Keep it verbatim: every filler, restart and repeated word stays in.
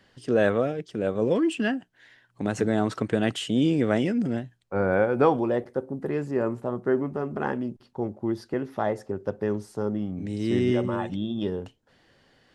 Que leva, que leva longe, né? Começa a ganhar uns campeonatinhos, vai indo, né? É, não, o moleque tá com treze anos, tava perguntando pra mim que concurso que ele faz, que ele tá pensando em servir a Me... Marinha.